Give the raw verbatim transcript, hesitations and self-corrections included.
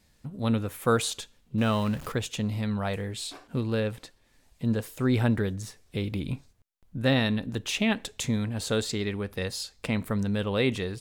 one of the first known Christian hymn writers who lived in the three hundreds A D. Then the chant tune associated with this came from the Middle Ages,